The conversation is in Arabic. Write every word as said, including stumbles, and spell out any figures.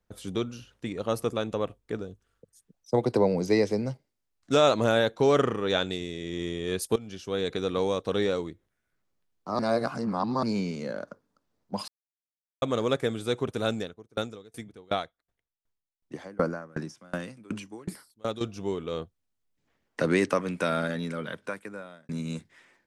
معكش دوج تيجي خلاص تطلع انت بره كده يعني. بس ممكن تبقى مؤذية سنة. لا لا، ما هي كور يعني سبونج شويه كده، اللي هو طريه قوي. انا راجع حليم عماني مخصوص. اما انا بقول لك هي مش زي كره الهند، يعني كره الهند لو جت فيك بتوجعك. دي حلوة اللعبة دي، اسمها ايه؟ دوج بول. اسمها دوج بول اه. طب ايه، طب انت يعني لو لعبتها كده يعني